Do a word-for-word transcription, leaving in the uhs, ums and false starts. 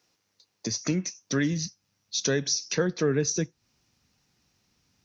Distinct three stripes characteristic